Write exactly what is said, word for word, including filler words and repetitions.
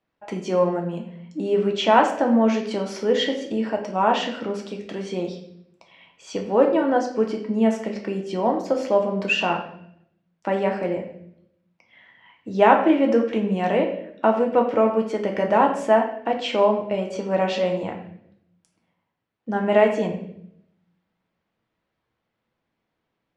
идиомами, и вы часто можете услышать их от ваших русских друзей. Сегодня у нас будет несколько идиом со словом «душа». Поехали! Я приведу примеры, а вы попробуйте догадаться, о чем эти выражения. Номер один.